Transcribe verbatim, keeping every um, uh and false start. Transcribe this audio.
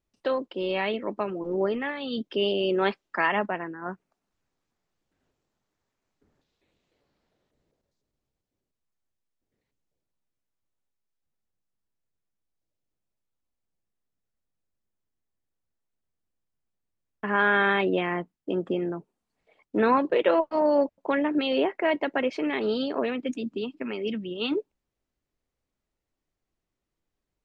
visto que hay ropa muy buena y que no es cara para nada. Ah, ya entiendo. No, pero con las medidas que te aparecen ahí, obviamente te tienes que medir bien.